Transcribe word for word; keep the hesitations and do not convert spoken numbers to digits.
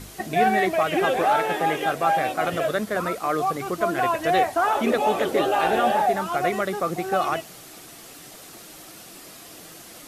நீர்நிலை பாதுகாப்பு அறக்கட்டளை சார்பாக கடந்த புதன்கிழமை ஆலோசனை கூட்டம் நடைபெற்றது. இந்த கூட்டத்தில் அதிராம்பட்டினம் கடைமடை பகுதிக்கு